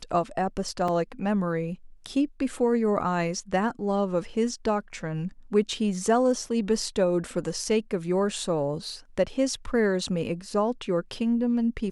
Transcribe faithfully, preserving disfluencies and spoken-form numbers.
of apostolic memory, keep before your eyes that love of his doctrine which he zealously bestowed for the sake of your souls, that his prayers may exalt your kingdom and people.